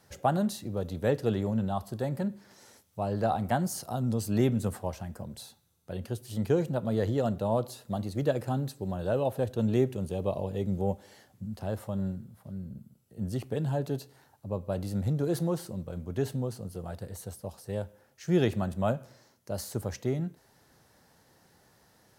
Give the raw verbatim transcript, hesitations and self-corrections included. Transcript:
Spannend, über die Weltreligionen nachzudenken, weil da ein ganz anderes Leben zum Vorschein kommt. Bei den christlichen Kirchen hat man ja hier und dort manches wiedererkannt, wo man selber auch vielleicht drin lebt und selber auch irgendwo einen Teil von, von in sich beinhaltet. Aber bei diesem Hinduismus und beim Buddhismus und so weiter ist das doch sehr schwierig manchmal, das zu verstehen.